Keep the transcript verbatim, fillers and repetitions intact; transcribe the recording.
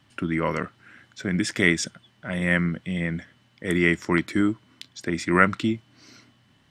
to the other. So in this case, I am in eighty-eight forty-two, Stacy Remke.